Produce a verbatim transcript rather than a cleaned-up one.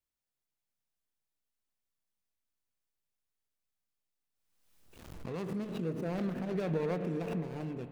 خلاص ماشي، بس اهم حاجه بهارات اللحمه عندك.